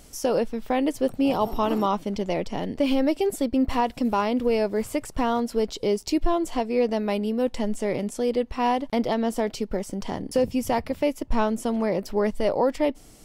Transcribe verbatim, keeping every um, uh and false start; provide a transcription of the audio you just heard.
So if a friend is with me, I'll pawn him off into their tent. The hammock and sleeping pad combined weigh over six pounds, which is two pounds heavier than my Nemo Tensor insulated pad and M S R two person tent. So if you sacrifice a pound somewhere, it's worth it, or try